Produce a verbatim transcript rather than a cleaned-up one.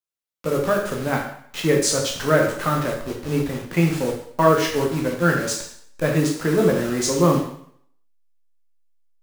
But apart from that, she had such dread of contact with anything painful, harsh, or even earnest, that his preliminaries alone